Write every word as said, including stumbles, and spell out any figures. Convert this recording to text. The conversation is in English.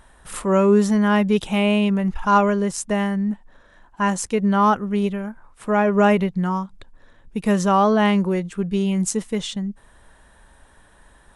Frozen I became and powerless then. Ask it not, reader, for I write it not, because all language would be insufficient.